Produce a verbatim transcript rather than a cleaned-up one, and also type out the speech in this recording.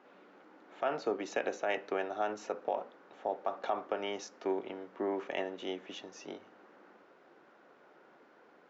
Funds will be set aside to enhance support for companies to improve energy efficiency.